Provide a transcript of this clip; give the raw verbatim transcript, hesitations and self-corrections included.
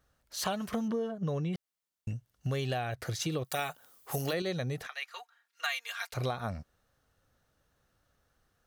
सानफ्रोमबो न'नि मैला थोरसि-लथा हुंलायलायनानै थानायखौ नायनो हाथारला आं।